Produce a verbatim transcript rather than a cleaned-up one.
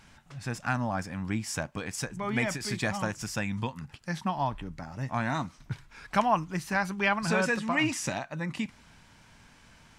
It says analyze it and reset, but it says, well, makes yeah, it suggest that it's the same button. Let's not argue about it. I am. Come on, this hasn't. We haven't so heard. So it says reset and then keep.